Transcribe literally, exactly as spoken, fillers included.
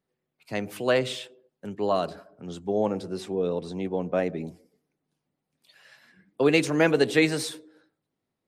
became flesh and blood and was born into this world as a newborn baby. But we need to remember that Jesus